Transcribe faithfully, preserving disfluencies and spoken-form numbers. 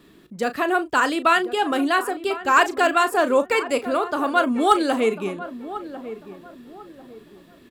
जखन हम तालिबानकेँ महिला सभकेँ काज करबासँ रोकैत देखलहुँ तऽ हमर मोन लहरि गेल।